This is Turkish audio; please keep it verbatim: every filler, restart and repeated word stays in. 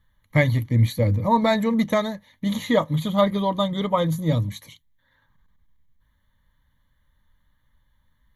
pankeklemişlerdir. Ama bence onu bir tane bir kişi yapmıştır. Herkes oradan görüp aynısını yazmıştır.